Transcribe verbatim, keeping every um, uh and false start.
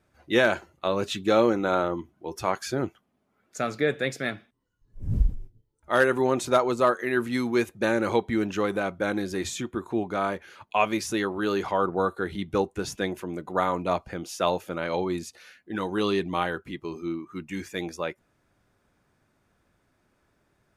Yeah, I'll let you go, and um, we'll talk soon. Sounds good. Thanks, man. All right, everyone. So that was our interview with Ben. I hope you enjoyed that. Ben is a super cool guy, obviously a really hard worker. He built this thing from the ground up himself. And I always, you know, really admire people who, who do things like